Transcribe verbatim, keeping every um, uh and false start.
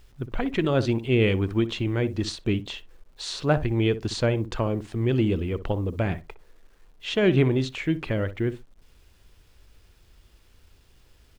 The patronising air with which he made this speech, slapping me at the same time familiarly upon the back, showed him in his true character of